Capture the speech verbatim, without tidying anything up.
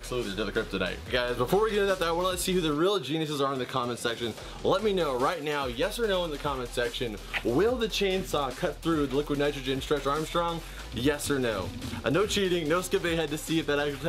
So the other kryptonite. Guys, before we get into that, I want to see who the real geniuses are in the comment section. Let me know right now, yes or no in the comment section. Will the chainsaw cut through the liquid nitrogen Stretch Armstrong? Yes or no? Uh, no cheating, no skipping ahead to see if that